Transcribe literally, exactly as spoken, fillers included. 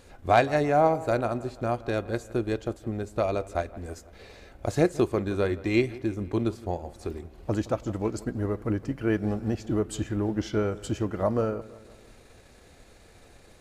weil er ja seiner Ansicht nach der beste Wirtschaftsminister aller Zeiten ist. Was hältst du von dieser Idee, diesen Bundesfonds aufzulegen? Also ich dachte, du wolltest mit mir über Politik reden und nicht über psychologische Psychogramme.